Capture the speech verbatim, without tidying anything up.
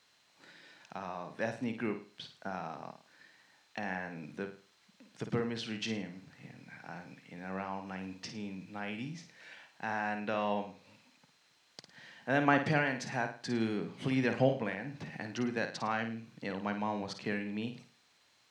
uh, ethnic groups uh, and the, the Burmese regime in, in around nineteen nineties. And, um, and then my parents had to flee their homeland, and during that time, you know, my mom was carrying me.